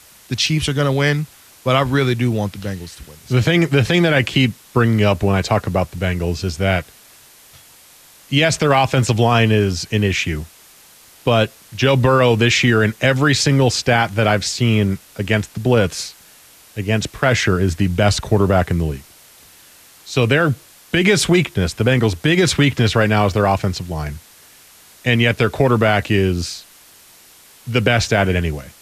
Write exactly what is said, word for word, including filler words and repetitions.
the Chiefs are going to win, but I really do want the Bengals to win. The thing, the thing that I keep bringing up when I talk about the Bengals is that, yes, their offensive line is an issue, but Joe Burrow this year in every single stat that I've seen against the blitz, against pressure, is the best quarterback in the league. So their biggest weakness, the Bengals' biggest weakness right now is their offensive line, and yet their quarterback is the best at it anyway.